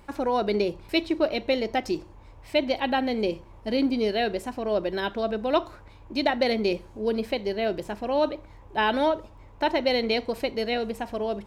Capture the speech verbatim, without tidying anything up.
saforoɓe nde fecci ko e pelle tati fedde adande nde rendini rewɓe saforoɓe natoɓe bolok ɗiɗaɓere nde woni fedde rewɓe saforoɓe ɗanoɓe tataɓere nde ko fedde rewɓe saforoɓe